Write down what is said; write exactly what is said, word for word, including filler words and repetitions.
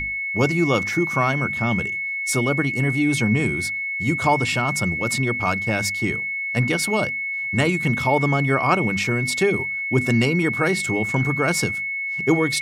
Whether you love true crime or comedy, celebrity interviews or news, you call the shots on what's in your podcast queue. And guess what? Now you can call them on your auto insurance too with the Name Your Price tool from Progressive. It works